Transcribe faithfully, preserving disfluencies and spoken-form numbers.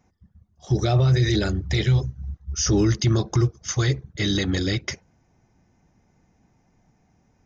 Jugaba de delantero, su último club fue el Emelec.